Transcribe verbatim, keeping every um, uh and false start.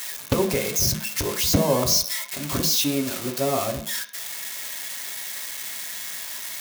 Bill Gates, George Soros, and Christine Lagarde.